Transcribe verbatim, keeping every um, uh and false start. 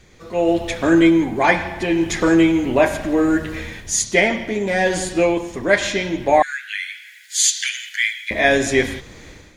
Turning right and turning leftward, stamping as though threshing barley, stomping as if